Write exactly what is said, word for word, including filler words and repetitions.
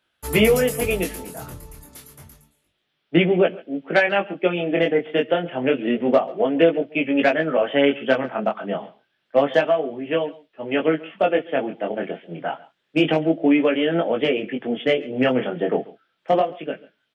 미오엘 세계뉴스입니다. 미국은 우크라이나 국경 인근에 배치됐던 병력 일부가 원대 복귀 중이라는 러시아의 주장을 반박하며 러시아가 오히려 병력을 추가 배치하고 있다고 밝혔습니다. 미 정부 고위 관리는 어제 에이피통신의 익명을 전제로 서방 측은